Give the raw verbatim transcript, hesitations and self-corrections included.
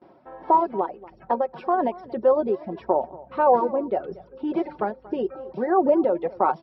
fog lights, electronic stability control, power windows, heated front seats, rear window defrost.